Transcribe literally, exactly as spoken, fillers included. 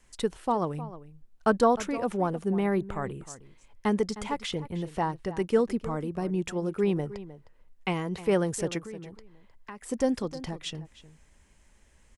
to the following: adultery of one of the married parties, and the detection in the fact of the guilty party by mutual agreement, and, failing such agreement, accidental detection.